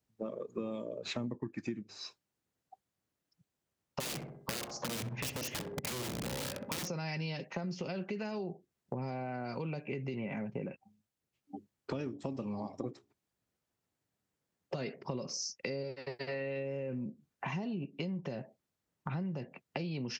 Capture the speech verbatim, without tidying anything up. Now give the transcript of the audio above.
ده ده عشان باكل كتير بس. طيب خلاص تمام مفيش مشكلة. خلاص أنا يعني كام سؤال كده و وهاقول لك إيه الدنيا يعني ما تقلقش. طيب اتفضل أنا مع حضرتك. طيب خلاص. آمم هل أنت عندك أي مشكلة